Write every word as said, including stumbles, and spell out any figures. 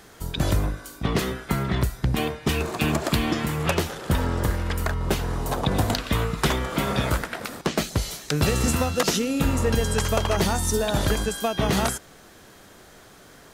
This is for the G's and this is for the hustler. This is for the hustler.